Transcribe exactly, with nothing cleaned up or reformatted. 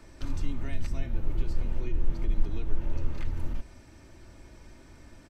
seventeen Grand Slam that we just completed is getting delivered today.